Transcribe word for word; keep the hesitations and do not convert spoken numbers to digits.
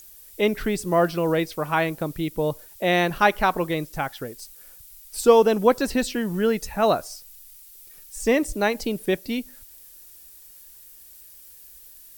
increased marginal rates for high-income people, and high capital gains tax rates. So then what does history really tell us? Since nineteen fifty,